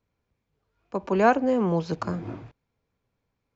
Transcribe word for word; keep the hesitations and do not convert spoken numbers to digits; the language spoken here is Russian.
популярная музыка